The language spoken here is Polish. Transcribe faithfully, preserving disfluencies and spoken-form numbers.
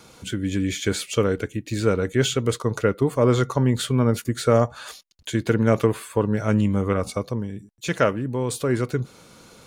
czy widzieliście z wczoraj taki teaserek, jeszcze bez konkretów, ale że coming soon na Netflixa, czyli Terminator w formie anime wraca, to mnie ciekawi, bo stoi za tym